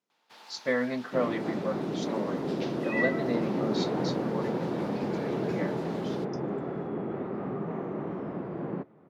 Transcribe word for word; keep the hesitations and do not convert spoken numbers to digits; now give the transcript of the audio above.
Sparing and Curly reworked the story, eliminating most of the supporting and unique female characters.